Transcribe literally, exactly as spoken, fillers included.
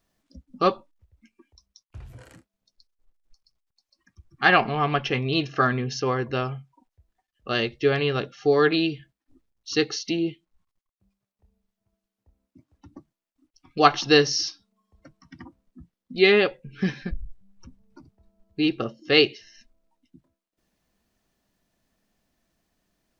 Oop. I don't know how much I need for a new sword though. Like, do I need like forty? sixty? Watch this. Yep. Leap of faith.